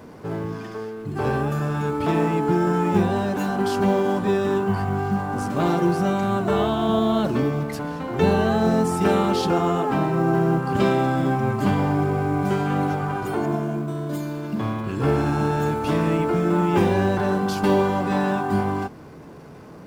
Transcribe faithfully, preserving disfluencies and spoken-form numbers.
Lepiej by jeden człowiek zmarł za naród, Mesjasza ukrył grób. Lepiej by jeden człowiek